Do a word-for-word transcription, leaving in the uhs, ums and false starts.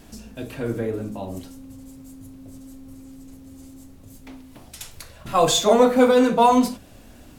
a covalent bond. How strong a covalent bond?